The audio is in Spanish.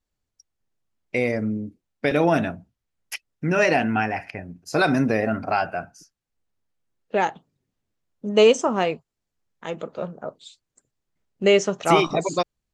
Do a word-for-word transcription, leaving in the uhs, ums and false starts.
Em, pero bueno, no eran mala gente, solamente eran ratas. Claro, de esos hay, hay por todos lados, de esos Sí, hay por trabajos.